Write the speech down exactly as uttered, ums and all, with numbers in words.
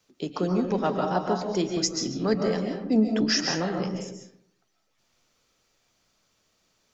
est connu pour avoir apporté au style moderne une touche finlandaise.